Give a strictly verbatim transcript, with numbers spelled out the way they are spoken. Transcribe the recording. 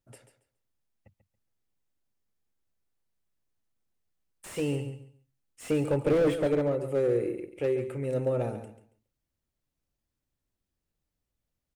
Sim, sim, comprei hoje pra Gramado, vai- pra ir com minha namorada.